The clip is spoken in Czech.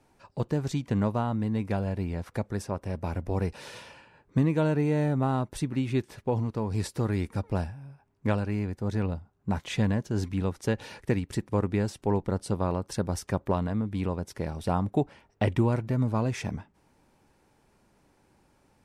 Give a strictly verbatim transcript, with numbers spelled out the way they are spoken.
otevřít nová minigalerie v kapli svaté Barbory. Minigalerie má přiblížit pohnutou historii kaple. Galerii vytvořil nadšenec z Bílovce, který při tvorbě spolupracoval třeba s kaplanem Bíloveckého zámku Eduardem Valešem.